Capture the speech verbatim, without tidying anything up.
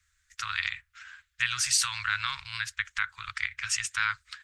de, de luz y sombra, ¿no? Un espectáculo que casi está